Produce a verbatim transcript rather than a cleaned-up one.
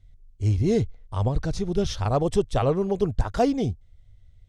এই রে, আমার কাছে বোধহয় সারা বছর চালানোর মতন টাকাই নেই।